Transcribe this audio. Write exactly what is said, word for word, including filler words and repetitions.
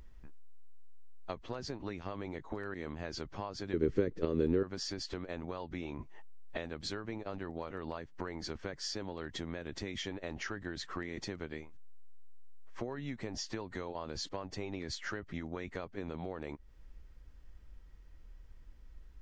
A pleasantly humming aquarium has a positive effect on the nervous system and well-being, and observing underwater life brings effects similar to meditation and triggers creativity. four You can still go on a spontaneous trip. You wake up in the morning,